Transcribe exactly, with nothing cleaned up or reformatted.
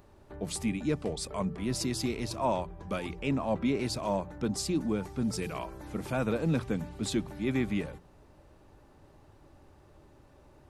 of stuur 'n e-pos aan b c c s a by n a b s a punt co punt z a. Vir verdere inligting besoek w w w punt